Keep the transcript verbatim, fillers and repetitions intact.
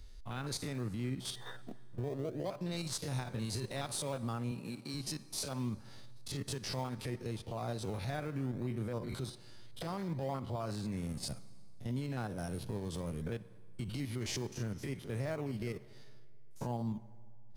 I understand reviews. What, what, what needs to happen? Is it outside money? Is it some to, to try and keep these players, or how do we develop? Because going and buying players isn't the answer, and you know that as well as I do. But it gives you a short-term fix. But how do we get from